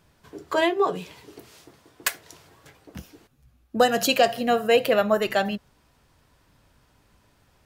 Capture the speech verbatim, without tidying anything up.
con el móvil. Bueno, chicas, aquí nos veis que vamos de camino.